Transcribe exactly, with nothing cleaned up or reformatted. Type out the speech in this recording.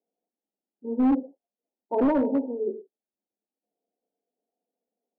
嗯哼，哦，那你就是